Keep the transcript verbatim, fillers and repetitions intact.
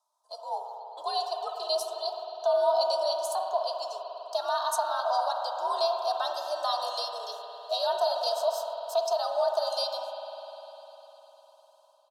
e goo nguleyki ɓurki lesdude tolno e degré sappo e ɗiɗi tema asaman o wadde duule e bange hirnaange leydi ndi e yontere nde fof feccere wotere leydi